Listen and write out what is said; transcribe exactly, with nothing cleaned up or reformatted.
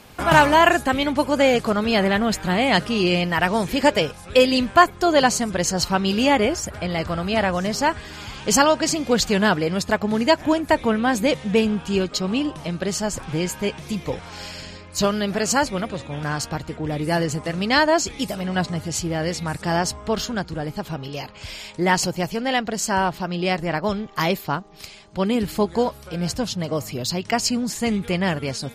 Para hablar también un poco de economía, de la nuestra, ¿eh? Aquí en Aragón. Fíjate, el impacto de las empresas familiares en la economía aragonesa es algo que es incuestionable. Nuestra comunidad cuenta con más de veintiocho mil empresas de este tipo. Son empresas, bueno, pues con unas particularidades determinadas y también unas necesidades marcadas por su naturaleza familiar. La Asociación de la Empresa Familiar de Aragón, AEFA, pone el foco en estos negocios. Hay casi un centenar de asociaciones